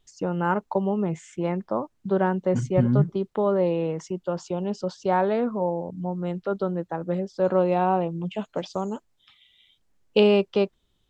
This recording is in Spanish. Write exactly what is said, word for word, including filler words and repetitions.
gestionar cómo me siento durante cierto Ujú. tipo de situaciones sociales o momentos donde tal vez estoy rodeada de muchas personas, eh, que